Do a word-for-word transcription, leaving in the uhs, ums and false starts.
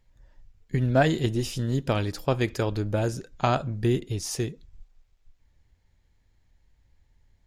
Une maille est définie par les trois vecteurs de base A, B et C.